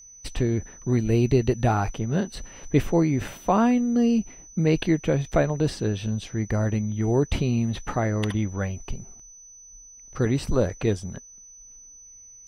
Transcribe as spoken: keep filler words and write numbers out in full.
to related documents before you finally make your final decisions regarding your team's priority ranking. Pretty slick, isn't it?